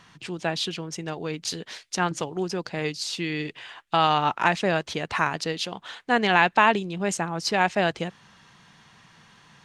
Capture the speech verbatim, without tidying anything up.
住在市中心的位置，这样走路就可以去呃埃菲尔铁塔这种。那你来巴黎，你会想要去埃菲尔铁塔？